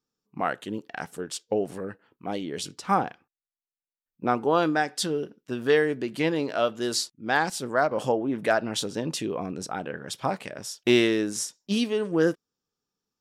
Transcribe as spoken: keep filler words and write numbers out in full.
marketing efforts over my years of time. Now, going back to the very beginning of this massive rabbit hole we've gotten ourselves into on this I Digress podcast is even with